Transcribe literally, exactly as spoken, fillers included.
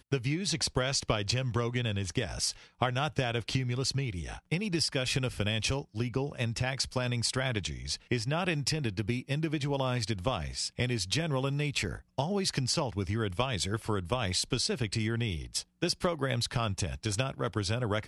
The views expressed by Jim Brogan and his guests are not that of Cumulus Media. Any discussion of financial, legal, and tax planning strategies is not intended to be individualized advice and is general in nature. Always consult with your advisor for advice specific to your needs. This program's content does not represent a recommendation